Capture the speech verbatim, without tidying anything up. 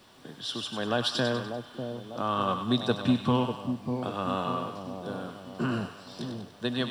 suits my lifestyle, uh, meet the people. Uh, uh, then you